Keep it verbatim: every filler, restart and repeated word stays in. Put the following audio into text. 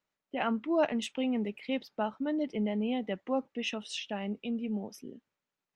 Der am Bur entspringende Krebsbach mündet in der Nähe der Burg Bischofstein in die Mosel.